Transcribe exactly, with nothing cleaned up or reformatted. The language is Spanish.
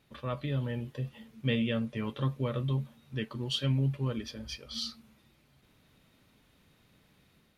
rápidamente mediante otro acuerdo de cruce mutuo de licencias.